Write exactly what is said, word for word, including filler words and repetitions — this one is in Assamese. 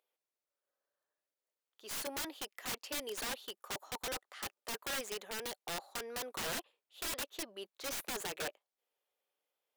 কিছুমান শিক্ষাৰ্থীয়ে নিজৰ শিক্ষকসকলক ঠাট্টা কৰি যি ধৰণে অসন্মান কৰে সেয়া দেখি বিতৃষ্ণা জাগে